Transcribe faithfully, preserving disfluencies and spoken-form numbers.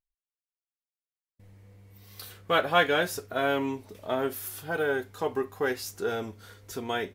Right, hi guys. Um, I've had a C O B request um, to make